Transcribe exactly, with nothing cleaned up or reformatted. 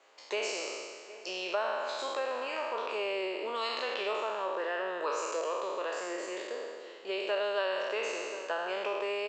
pésimo. Y va súper unido porque uno entra al quirófano a operar un huesito roto, por así decirte, y ahí está la anestesia, también roté